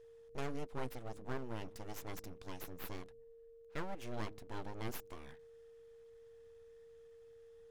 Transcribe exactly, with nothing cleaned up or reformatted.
Now he pointed with one wing to this nesting place and said, "How would you like to build a nest there?"